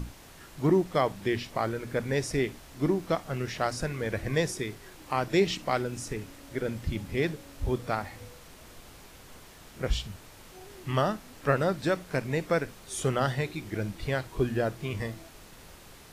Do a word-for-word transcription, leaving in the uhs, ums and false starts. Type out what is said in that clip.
गुरु का उपदेश पालन करने से, गुरु का अनुशासन में रहने से, आदेश पालन से ग्रंथि भेद होता है। प्रश्न, मां, प्रणव जप करने पर सुना है कि ग्रंथियां खुल जाती हैं।